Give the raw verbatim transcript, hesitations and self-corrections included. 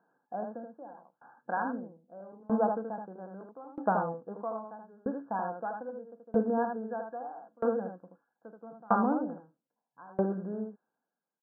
é essencial. Para mim, é o nome do aplicativo é Meu Plantão. Eu coloco as vezes escala. Tu acredita que ele me avisa até, por exemplo, se eu plantar amanhã, aí ele diz